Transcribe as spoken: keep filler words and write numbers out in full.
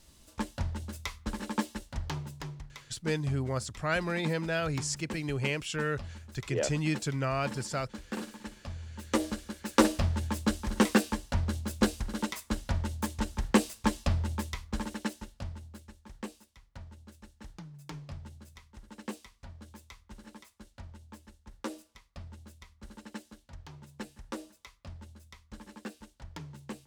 Who wants to primary him now. He's skipping New Hampshire to continue yeah. to nod to South.